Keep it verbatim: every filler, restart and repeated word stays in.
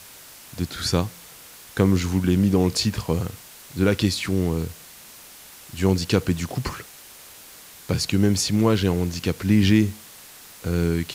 de tout ça. Comme je vous l'ai mis dans le titre euh, de la question euh, du handicap et du couple. Parce que même si moi j'ai un handicap léger, euh,